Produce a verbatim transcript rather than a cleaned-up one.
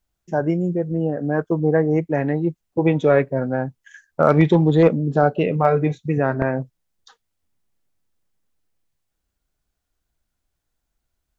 शादी नहीं करनी है, मैं तो, मेरा यही प्लान है कि खूब एंजॉय करना है। अभी तो मुझे जाके मालदीव्स भी जाना है।